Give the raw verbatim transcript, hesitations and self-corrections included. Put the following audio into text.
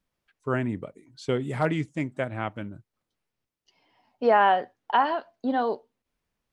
for anybody. So how do you think that happened? Yeah, I, you know,